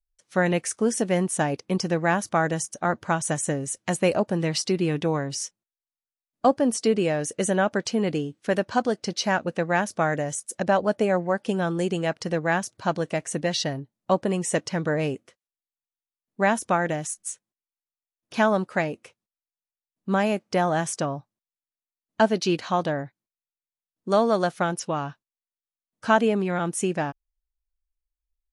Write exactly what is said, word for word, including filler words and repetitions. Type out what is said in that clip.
for an exclusive insight into the Rasp artists' art processes as they open their studio doors. Open Studios is an opportunity for the public to chat with the Rasp artists about what they are working on leading up to the Rasp Public Exhibition, opening September eighth. Rasp artists: Callum Craik, Maya Del Estel, Avijit Halder, Lola Lefrancois, Katia Muramtseva.